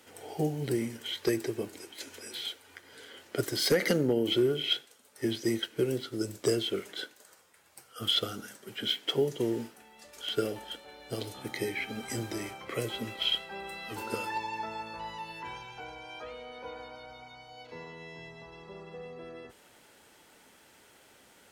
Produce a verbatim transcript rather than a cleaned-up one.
holy state of upliftedness. But the second Moses is the experience of the desert of Sinai, which is total self-nullification in the presence of God.